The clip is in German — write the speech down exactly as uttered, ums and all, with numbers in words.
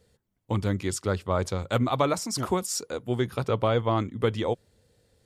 Und dann geht's gleich weiter. Ähm, aber lass uns ja. kurz, äh, wo wir gerade dabei waren, über die Open